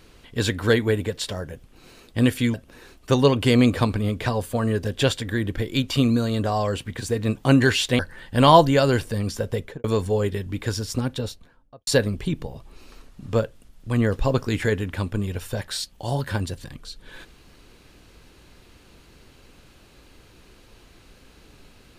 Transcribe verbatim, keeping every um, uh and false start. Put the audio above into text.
is a great way to get started. And if you, the little gaming company in California that just agreed to pay eighteen million dollars because they didn't understand, and all the other things that they could have avoided, because it's not just upsetting people, but when you're a publicly traded company, it affects all kinds of things.